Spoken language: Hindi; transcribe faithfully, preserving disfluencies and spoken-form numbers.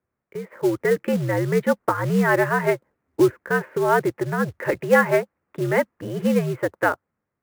इस होटल के नल में जो पानी आ रहा है उसका स्वाद इतना घटिया है कि मैं पी ही नहीं सकता।